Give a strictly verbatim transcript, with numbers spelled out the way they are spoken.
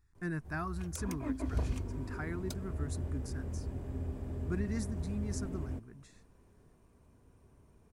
and a thousand similar expressions, entirely the reverse of good sense. But it is the genius of the language.